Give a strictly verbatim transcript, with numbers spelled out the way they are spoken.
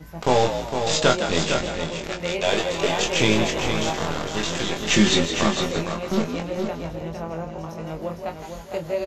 Called stuck page. That is change, change, history, choosing, choosing.